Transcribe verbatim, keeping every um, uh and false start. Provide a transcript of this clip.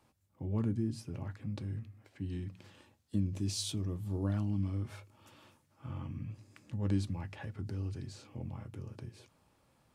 or what it is that I can do for you in this sort of realm of um, what is my capabilities or my abilities.